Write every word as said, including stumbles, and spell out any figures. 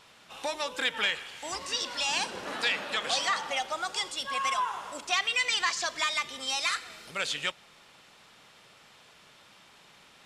Ponga un triple. ¿Un triple? Sí, yo que sé. Oiga, pero ¿cómo que un triple? Pero, ¿usted a mí no me iba a soplar la quiniela? Hombre, si yo...